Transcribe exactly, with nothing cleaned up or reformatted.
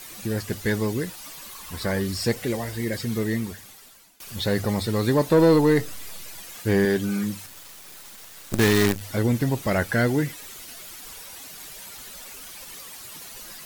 lleva este pedo, güey. O sea, y sé que lo van a seguir haciendo bien, güey. O sea, y como se los digo a todos, güey, eh, de algún tiempo para acá, güey,